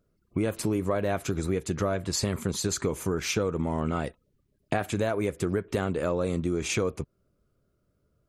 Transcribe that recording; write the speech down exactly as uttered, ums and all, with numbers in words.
We have to leave right after because we have to drive to San Francisco for a show tomorrow night. After that, we have to rip down to L A and do a show at the...